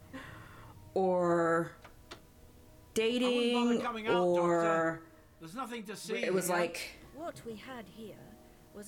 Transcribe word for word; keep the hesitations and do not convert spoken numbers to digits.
or dating, I wouldn't bother coming out, or Doctor. There's nothing to see. It was here. like what we had here was